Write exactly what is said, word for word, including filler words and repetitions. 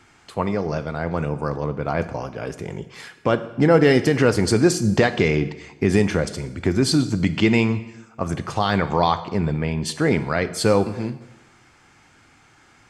twenty eleven. I went over a little bit. I apologize, Danny. But, you know, Danny, it's interesting. So this decade is interesting because this is the beginning of the decline of rock in the mainstream, right? So mm-hmm.